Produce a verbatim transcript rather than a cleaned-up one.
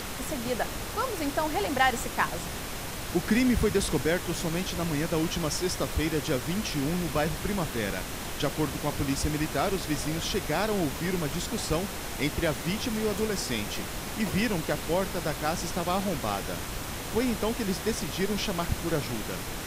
em seguida. Vamos então relembrar esse caso. O crime foi descoberto somente na manhã da última sexta-feira, dia vinte e um, no bairro Primavera. De acordo com a polícia militar, os vizinhos chegaram a ouvir uma discussão entre a vítima e o adolescente e viram que a porta da casa estava arrombada. Foi então que eles decidiram chamar por ajuda.